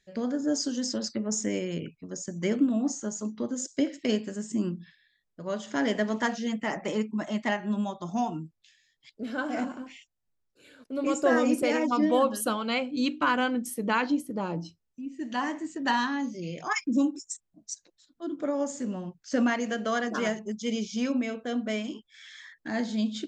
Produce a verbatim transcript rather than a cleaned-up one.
Todas as sugestões que você que você deu, nossa, são todas perfeitas, assim. Igual eu te falei, dá vontade de entrar, de- entrar no motorhome No e motorhome sair seria uma boa viajando opção, né? E ir parando de cidade em cidade. em cidade em cidade. Olha, vamos para o próximo. Seu marido adora Tá. dia- dirigir, o meu também. A gente